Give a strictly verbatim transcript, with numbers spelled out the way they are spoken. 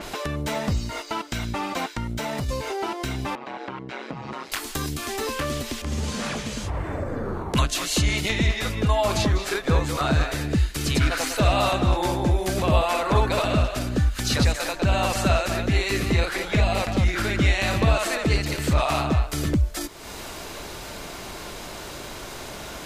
Ночью синей, ночью звездной, тихо стану у порога. В час, когда в созвездиях ярких небо светится.